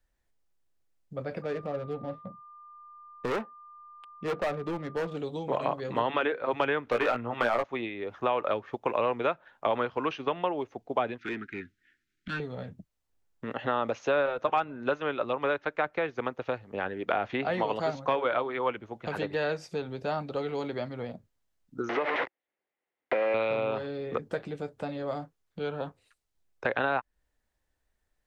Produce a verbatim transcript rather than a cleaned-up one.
ما ده كده يقطع الهدوم اصلا. ايه؟ يقطع الهدوم، يبوظ الهدوم اللي هم و- ما بياخدوها. هم لي... هم ليهم طريقه ان هم يعرفوا يخلعوا او يفكوا الالارم ده، او ما يخلوش يزمر ويفكوه بعدين في اي مكان. ايوه ايوه. احنا بس طبعا لازم الالارم ده يتفك على الكاش زي ما انت فاهم، يعني بيبقى فيه ايوه مغناطيس فاهمك. قوي قوي هو اللي بيفك ففي الحاجه دي. جهاز في البتاع عند الراجل هو اللي بيعمله يعني. بالظبط. طب آه... وايه التكلفة التانية بقى غيرها؟ انا